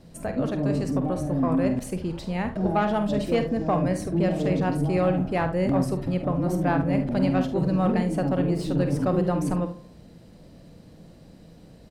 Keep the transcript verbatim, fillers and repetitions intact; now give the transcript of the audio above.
Z tego, że ktoś jest po prostu chory psychicznie. Uważam, że świetny pomysł pierwszej żarskiej olimpiady osób niepełnosprawnych, ponieważ głównym organizatorem jest środowiskowy dom samopomocy.